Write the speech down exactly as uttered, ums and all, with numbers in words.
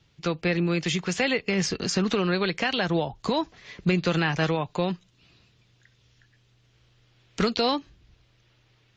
Per il Movimento cinque Stelle eh, saluto l'onorevole Carla Ruocco. Bentornata Ruocco. Pronto?